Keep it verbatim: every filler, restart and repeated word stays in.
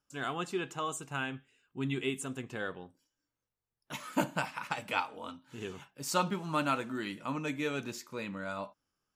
I want you to tell us a time when you ate something terrible. I got one. Ew. Some people might not agree. I'm going to give a disclaimer out.